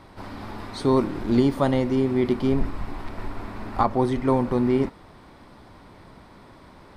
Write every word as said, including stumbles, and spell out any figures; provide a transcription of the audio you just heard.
So leaf అనేది వీటికి ఆపోజిట్లో ఉంటుంది.